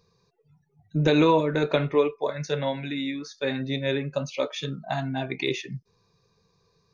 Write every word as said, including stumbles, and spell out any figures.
The low-order control points are normally used for engineering, construction, and navigation.